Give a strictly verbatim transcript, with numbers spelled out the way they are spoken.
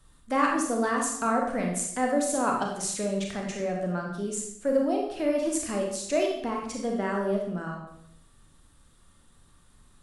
That was the last our prince ever saw of the strange country of the monkeys, for the wind carried his kite straight back to the Valley of Mo.